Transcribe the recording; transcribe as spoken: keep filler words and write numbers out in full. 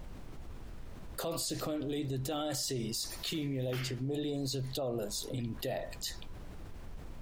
Consequently, the diocese accumulated millions of dollars in debt.